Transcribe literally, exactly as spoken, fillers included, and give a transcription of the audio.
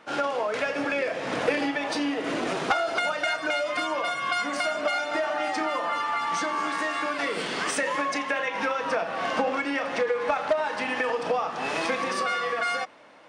Non, il a doublé. Eli Mekki, incroyable retour. Nous sommes dans le dernier tour. Je vous ai donné cette petite anecdote pour vous dire que le papa du numéro trois fêtait son anniversaire.